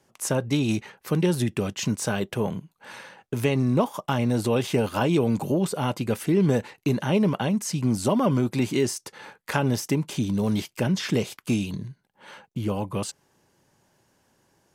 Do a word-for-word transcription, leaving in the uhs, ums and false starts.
Zadeh von der Süddeutschen Zeitung. Wenn noch eine solche Reihung großartiger Filme in einem einzigen Sommer möglich ist, kann es dem Kino nicht ganz schlecht gehen. Jorgos